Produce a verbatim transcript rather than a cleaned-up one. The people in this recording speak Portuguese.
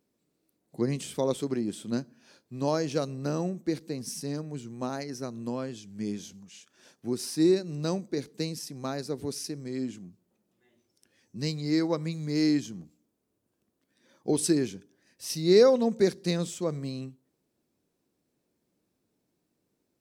Coríntios fala sobre isso, né? Nós já não pertencemos mais a nós mesmos. Você não pertence mais a você mesmo. Nem eu a mim mesmo. Ou seja, se eu não pertenço a mim,